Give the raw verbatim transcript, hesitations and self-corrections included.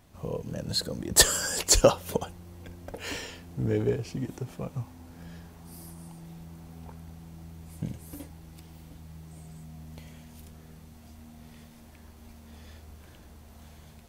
Oh man, this is gonna be a tough one. Maybe I should get the funnel. Hmm.